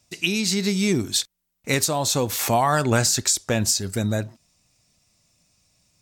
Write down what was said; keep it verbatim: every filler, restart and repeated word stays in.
It's easy to use. It's also far less expensive than that